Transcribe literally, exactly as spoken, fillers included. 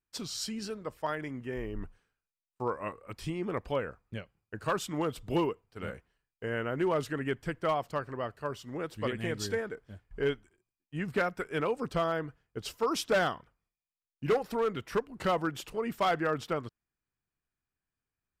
it's a season-defining game for a, a team and a player. Yeah. And Carson Wentz blew it today. Yeah. And I knew I was going to get ticked off talking about Carson Wentz, You're but I can't angry. stand it. Yeah. It you've got the, in overtime, it's first down. You don't throw into triple coverage, twenty-five yards down the